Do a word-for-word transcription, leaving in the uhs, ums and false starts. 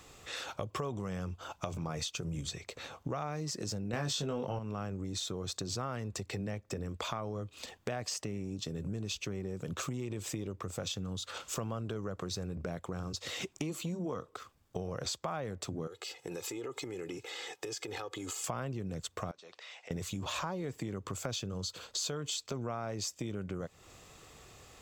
a program of Maestra Music. Rise is a national online resource designed to connect and empower backstage and administrative and creative theater professionals from underrepresented backgrounds. If you work or aspire to work in the theater community, this can help you find your next project. And if you hire theater professionals, search the Rise Theater Direct.